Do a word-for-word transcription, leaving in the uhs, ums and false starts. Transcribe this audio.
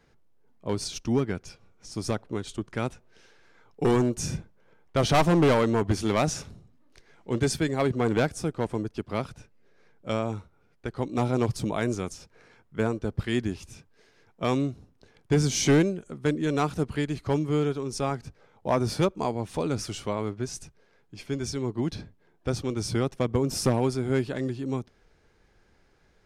aus Sturgert, so sagt man in Stuttgart. Und da schaffen wir auch immer ein bisschen was. Und deswegen habe ich meinen Werkzeugkoffer mitgebracht. Äh, der kommt nachher noch zum Einsatz, während der Predigt. Ähm, das ist schön, wenn ihr nach der Predigt kommen würdet und sagt, oh, das hört man aber voll, dass du Schwabe bist. Ich finde es immer gut, dass man das hört, weil bei uns zu Hause höre ich eigentlich immer